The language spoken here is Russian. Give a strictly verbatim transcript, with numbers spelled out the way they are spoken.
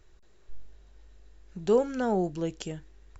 дом на облаке